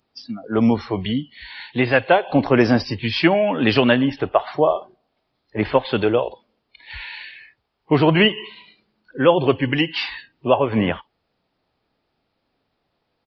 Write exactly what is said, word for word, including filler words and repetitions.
l'homophobie, les attaques contre les institutions, les journalistes parfois, les forces de l'ordre. Aujourd'hui, l'ordre public doit revenir.